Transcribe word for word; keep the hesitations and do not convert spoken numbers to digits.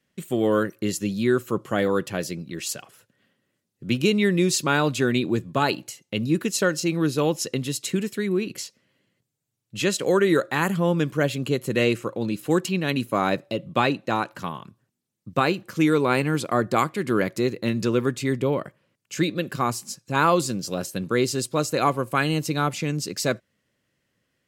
twenty-four is the year for prioritizing yourself. Begin your new smile journey with Byte, and you could start seeing results in just two to three weeks. Just order your at-home impression kit today for only fourteen ninety-five at byte dot com. Byte clear aligners are doctor-directed and delivered to your door. Treatment costs thousands less than braces, plus they offer financing options, except